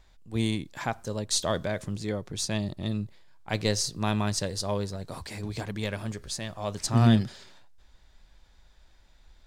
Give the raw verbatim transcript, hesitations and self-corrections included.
we have to like start back from zero percent. And I guess my mindset is always like, okay, we got to be at one hundred percent all the time. Mm-hmm.